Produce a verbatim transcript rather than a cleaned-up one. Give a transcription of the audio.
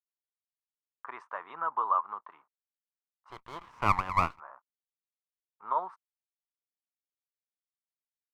Крестовина была внутри. Теперь самое важное. Нолл